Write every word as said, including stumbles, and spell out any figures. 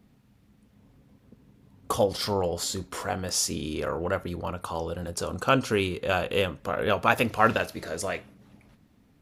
cultural supremacy or whatever you want to call it in its own country. Uh, and, you know, I think part of that's because like